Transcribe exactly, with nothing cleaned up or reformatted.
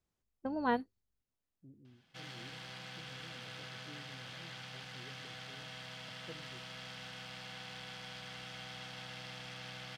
đúng không anh? Ừ, ừ. Em nghĩ em nghĩ là một cái cuộc thi nhưng mà nó lại không thể hiện được cái tập trung của